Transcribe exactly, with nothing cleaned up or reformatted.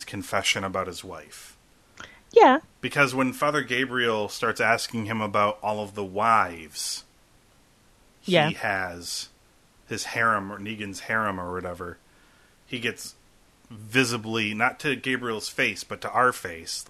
confession about his wife. Yeah. Because when Father Gabriel starts asking him about all of the wives he yeah. has, his harem, or Negan's harem or whatever, he gets visibly, not to Gabriel's face, but to our face,